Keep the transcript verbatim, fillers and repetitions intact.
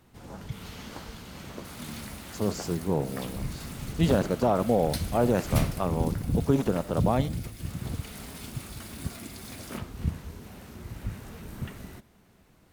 それはすごい思います。いいじゃないですか。じゃあもう、あれじゃないですか。あの、送り人になったら倍。